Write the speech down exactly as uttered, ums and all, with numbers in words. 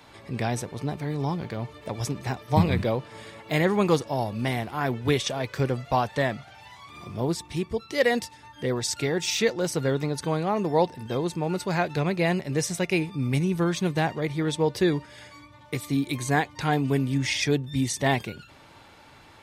And guys, that wasn't that very long ago. That wasn't that long mm-hmm. ago. And everyone goes, oh man, I wish I could have bought them. Well, most people didn't. They were scared shitless of everything that's going on in the world, and those moments will come again, and this is like a mini version of that right here as well, too. It's the exact time when you should be stacking.